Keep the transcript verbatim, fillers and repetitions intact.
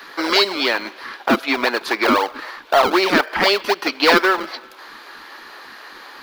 Minion a few minutes ago. Uh, we have painted together